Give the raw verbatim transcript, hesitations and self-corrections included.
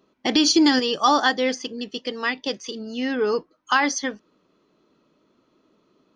Additionally, all other significant markets in Europe are served.